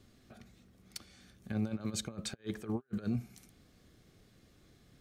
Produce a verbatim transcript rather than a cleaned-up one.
And then I'm just going to take the ribbon